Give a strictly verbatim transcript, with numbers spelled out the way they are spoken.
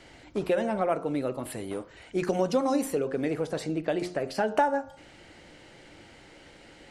y que vengan a hablar conmigo al concello. Y como yo no hice lo que me dijo esta sindicalista exaltada,